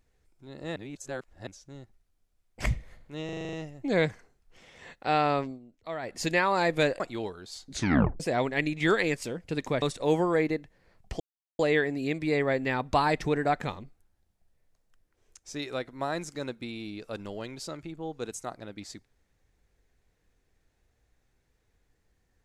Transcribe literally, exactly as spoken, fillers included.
Eh, it's there. Hence, eh. Yeah. Um. All right. So now I've. Uh, I want yours. I, I need your answer to the question: most overrated player in the N B A right now by Twitter dot com. See, like mine's gonna be annoying to some people, but it's not gonna be super.